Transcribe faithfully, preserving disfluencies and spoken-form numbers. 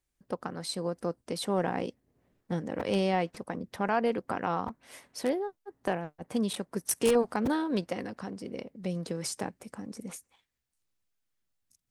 とかの仕事って将来、なんだろう、エーアイ とかに取られるから、それだったら手に職つけようかな、みたいな感じで勉強したって感じですね。